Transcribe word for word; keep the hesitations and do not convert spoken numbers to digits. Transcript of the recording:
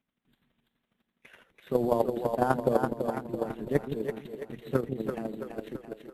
So while tobacco is less addictive, it certainly has